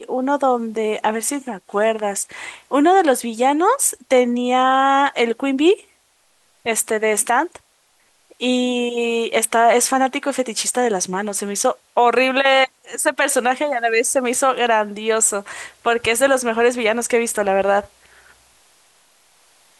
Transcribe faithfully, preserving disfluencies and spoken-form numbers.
Uno donde, a ver si me acuerdas, uno de los villanos tenía el Queen Bee, este de Stand, y está, es fanático y fetichista de las manos. Se me hizo horrible ese personaje y a la vez se me hizo grandioso, porque es de los mejores villanos que he visto, la verdad.